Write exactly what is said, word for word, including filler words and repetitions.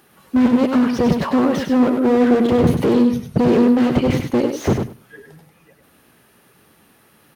Many of the stores were released in the United States.